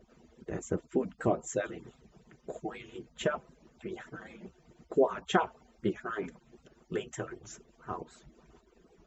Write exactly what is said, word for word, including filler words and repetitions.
There's a food court selling kway chap behind, kway chap behind Leighton's house.